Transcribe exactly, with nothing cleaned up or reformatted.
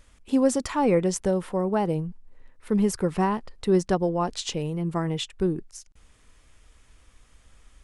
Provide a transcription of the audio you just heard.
He was attired as though for a wedding, from his cravat to his double watch chain and varnished boots.